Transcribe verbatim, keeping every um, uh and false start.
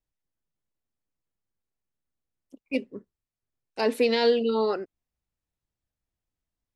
Sí, al final no.